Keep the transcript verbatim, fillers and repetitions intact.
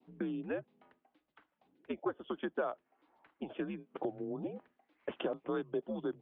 bene che questa società inserita comuni, e che avrebbe pure